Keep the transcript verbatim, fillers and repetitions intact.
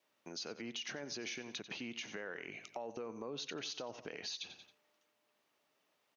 of each transition to Peach vary, although most are stealth-based.